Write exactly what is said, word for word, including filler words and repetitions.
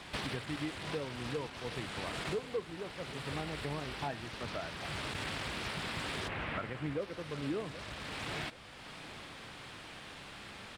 i que sigui del millor possible. D'un dels millors caps de setmana que mai hagis passat. Perquè és millor que tot va millor.